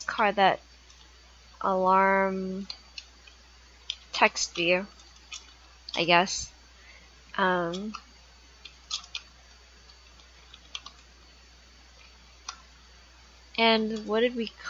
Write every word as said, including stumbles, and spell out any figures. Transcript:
card that alarm text view, I guess. Um, and what did we